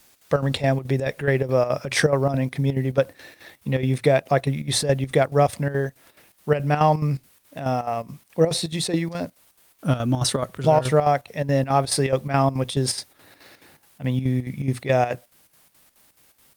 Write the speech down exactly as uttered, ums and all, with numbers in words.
Birmingham would be that great of a, a trail running community. But, you know, you've got, like you said, you've got Ruffner, Red Mountain. Um, where else did you say you went? Uh, Moss Rock Preserve. Moss Rock. And then obviously Oak Mountain, which is, I mean, you, you've got